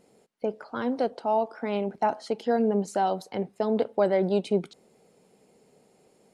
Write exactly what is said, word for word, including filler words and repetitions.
They climbed a tall crane without securing themselves and filmed it for their YouTube channel.